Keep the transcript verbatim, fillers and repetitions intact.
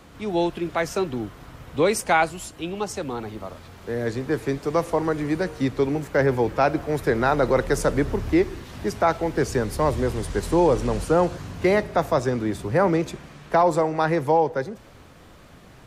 e o outro em Paissandu. Dois casos em uma semana, Rivaroli. É, a gente defende toda a forma de vida aqui. Todo mundo fica revoltado e consternado, agora quer saber por que está acontecendo. São as mesmas pessoas? Não são? Quem é que está fazendo isso? Realmente causa uma revolta. A gente...